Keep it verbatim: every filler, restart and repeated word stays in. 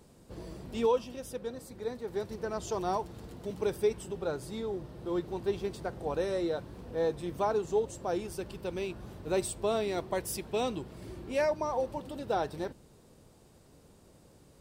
E hoje, recebendo esse grande evento internacional com prefeitos do Brasil, eu encontrei gente da Coreia, é, de vários outros países aqui também, da Espanha, participando, e é uma oportunidade, né?